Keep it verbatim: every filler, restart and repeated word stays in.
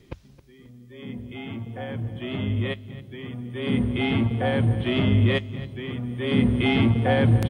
F G A